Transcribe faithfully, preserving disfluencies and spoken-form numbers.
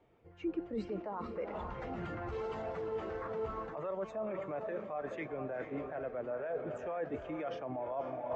Çünki prezidentə haqq verir. Azərbaycan hökuməti xaricə göndərdiyi tələbələrə üç aydır ki, yaşamağa